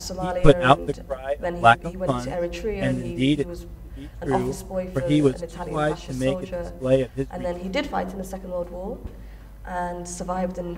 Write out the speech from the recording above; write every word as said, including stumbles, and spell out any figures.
Somalia, he put out the cry of then lack he, he of funds, to Eritrea, and he, indeed he was an office boy for, for he was an Italian fascist to make soldier, a display of his and then he did fight in the Second World War and survived and